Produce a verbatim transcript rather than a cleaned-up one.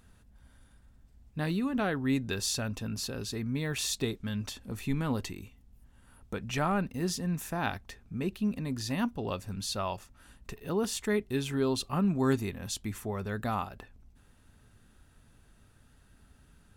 Now you and I read this sentence as a mere statement of humility, but John is in fact making an example of himself to illustrate Israel's unworthiness before their God.